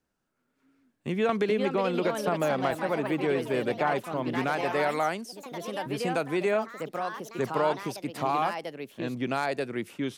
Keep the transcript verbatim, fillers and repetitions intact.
If you don't believe me, go and look at some of my favorite video is the, the guy from United Airlines. Have you seen that video? They broke his guitar, and United refused